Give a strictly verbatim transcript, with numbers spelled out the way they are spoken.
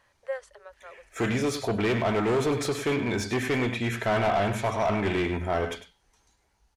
Für dieses Problem eine Lösung zu finden, ist definitiv keine einfache Angelegenheit.